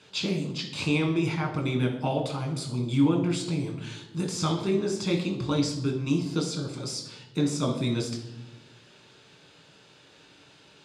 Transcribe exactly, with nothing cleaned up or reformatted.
Change can be happening at all times when you understand that something is taking place beneath the surface and something is